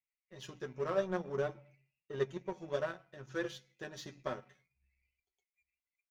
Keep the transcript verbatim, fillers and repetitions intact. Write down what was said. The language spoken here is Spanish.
En su temporada inaugural, el equipo jugará en First Tennessee Park.